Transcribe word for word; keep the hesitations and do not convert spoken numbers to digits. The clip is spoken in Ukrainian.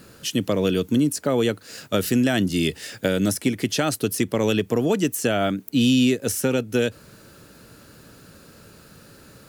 паралелі. От мені цікаво, як в Фінляндії, наскільки часто ці паралелі проводяться, і серед